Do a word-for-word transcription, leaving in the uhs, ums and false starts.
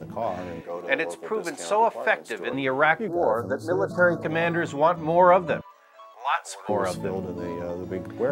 the car and go to And it's proven so effective in the Iraq War that military commanders want more of them. Lots more of them. In the, uh, the big